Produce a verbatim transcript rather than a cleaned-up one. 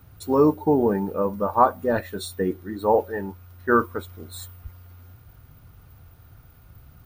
Slow cooling of the hot gaseous state result in pure crystals.